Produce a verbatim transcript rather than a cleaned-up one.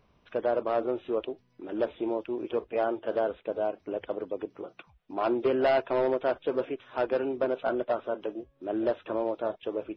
እስከዳር ባዘን ሲወጡ መለስ ሲሞቱ ኢትዮጵያን ከዳር እስከ ዳር ለቀብር በግድ ወጡ። ማንዴላ ከመሞታቸው በፊት ሀገርን በነጻነት አሳደጉ። መለስ ከመሞታቸው በፊት